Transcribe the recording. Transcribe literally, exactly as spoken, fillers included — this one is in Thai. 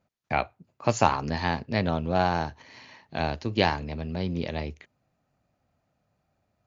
ครับข้อสามนะฮะแน่นอนว่าเอ่อทุกอย่างเนี่ยมันไม่มีอะไร